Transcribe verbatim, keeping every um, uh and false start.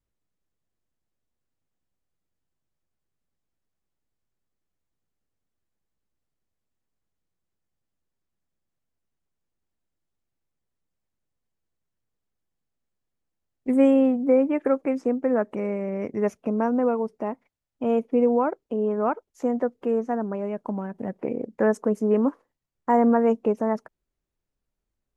Sí, de ella creo que siempre la que, las que más me va a gustar es Civil War y Roar. Siento que es a la mayoría como la que todas coincidimos. Además de que son las